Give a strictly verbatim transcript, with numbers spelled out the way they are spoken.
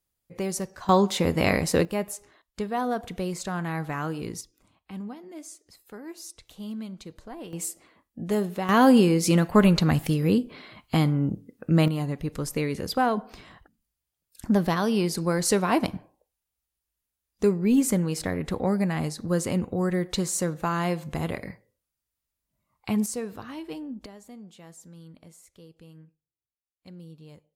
There's a culture there. So it gets developed based on our values. And when this first came into place, the values, you know, according to my theory and many other people's theories as well, the values were surviving. The reason we started to organize was in order to survive better. And surviving doesn't just mean escaping immediate